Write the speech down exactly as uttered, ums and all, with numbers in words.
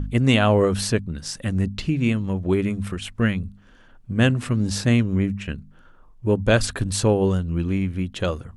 In the hour of sickness and the tedium of waiting for spring, men from the same region will best console and relieve each other.